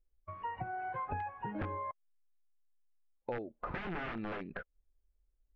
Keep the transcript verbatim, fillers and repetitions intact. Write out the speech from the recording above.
Oh, come on, Link.